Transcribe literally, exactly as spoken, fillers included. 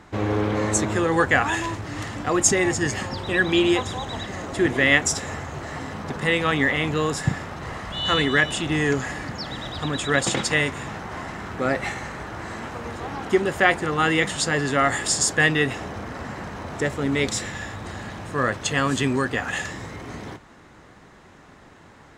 It's a killer workout. I would say this is intermediate to advanced, depending on your angles, how many reps you do, how much rest you take. But given the fact that a lot of the exercises are suspended, definitely makes for a challenging workout.